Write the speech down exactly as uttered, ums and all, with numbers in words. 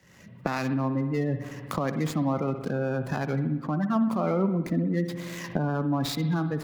برنامه کاری شما رو طراحی میکنه، هم کارا رو ممکنه یک ماشین هم